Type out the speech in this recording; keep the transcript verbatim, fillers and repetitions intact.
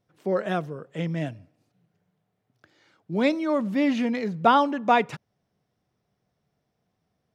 forever. Amen. When your vision is bounded by time,